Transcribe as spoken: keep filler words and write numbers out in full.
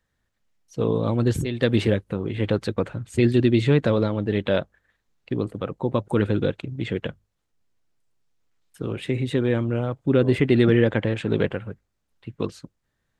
তো আমাদের সেলটা বেশি রাখতে হবে, সেটা হচ্ছে কথা। সেল যদি বেশি হয় তাহলে আমাদের এটা কি বলতে পারো, কোপ আপ করে ফেলবে আর কি বিষয়টা। তো সেই হিসেবে আমরা পুরা ও দেশে ডেলিভারি রাখাটাই আসলে বেটার হয়। ঠিক বলছো।